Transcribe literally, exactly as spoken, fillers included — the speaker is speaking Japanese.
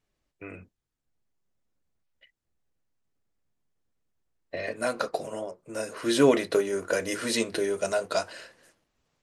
うん。えーなんかこの、な不条理というか理不尽というかなんか